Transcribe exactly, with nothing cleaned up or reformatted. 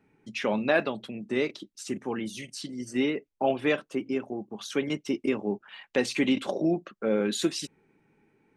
Si tu en as dans ton deck, c'est pour les utiliser envers tes héros, pour soigner tes héros. Parce que les troupes, euh, sauf si